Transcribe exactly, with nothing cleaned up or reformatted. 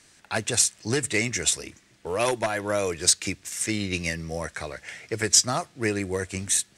I just live dangerously, row by row, just keep feeding in more color. If it's not really working,